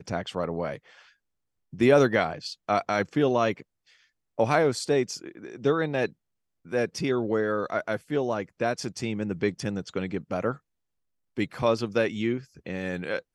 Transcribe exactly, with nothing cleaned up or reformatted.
attacks right away. The other guys, I, I feel like Ohio State's, they're in that that tier where I, I feel like that's a team in the Big Ten that's going to get better because of that youth. And